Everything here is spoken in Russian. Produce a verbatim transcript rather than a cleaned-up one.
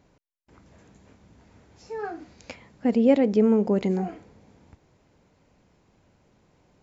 карьера димы горина